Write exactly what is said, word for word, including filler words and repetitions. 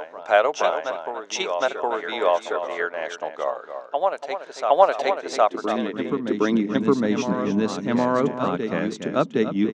Pat O'Brien, Chief Medical Review Officer of the Air National Guard. I want to take this, I want to take this opportunity to bring you information in this M R O podcast to update you